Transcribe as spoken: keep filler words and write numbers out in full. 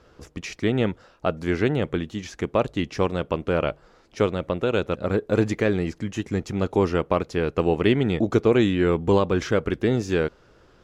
впечатлением от движения политической партии «Черная пантера». «Черная пантера» — это радикально исключительно темнокожая партия того времени, у которой была большая претензия